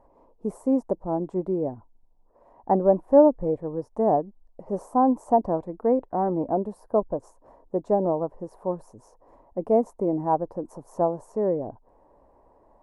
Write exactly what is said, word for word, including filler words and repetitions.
he seized upon Judea. And when Philopator was dead, his son sent out a great army under Scopas, the general of his forces, against the inhabitants of Celesyria.